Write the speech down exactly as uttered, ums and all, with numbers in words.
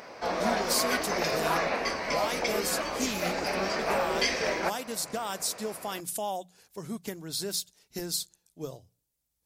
You will say to me then, why does he, referring to God, why does God still find fault for who can resist his will?